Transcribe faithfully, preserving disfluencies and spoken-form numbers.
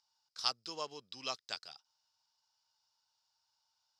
খাদ্য বাবদ দু লাখ টাকা।